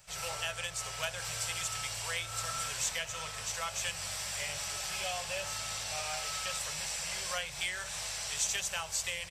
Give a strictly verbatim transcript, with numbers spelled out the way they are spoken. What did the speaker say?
Evidence the weather continues to be great in terms of their schedule of construction, and you see all this, uh, it's just from this view right here, it's just outstanding.